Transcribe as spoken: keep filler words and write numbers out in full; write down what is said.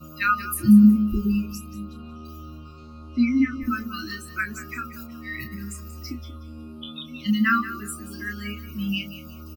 doubts and beliefs. Figuring out who I was, I was a couch player in middle school too. In and out was literally me.